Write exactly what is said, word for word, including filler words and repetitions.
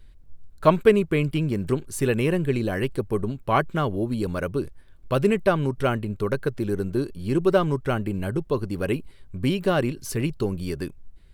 Company painting என்றும் சில நேரங்களில் அழைக்கப்படும் பாட்னா ஓவிய மரபு பதினெட்டாம் நூற்றாண்டின் தொடக்கத்திலிருந்து இருபதாம் நூற்றாண்டின் நடுப்பகுதி வரை பீகாரில் செழித்தோங்கியது.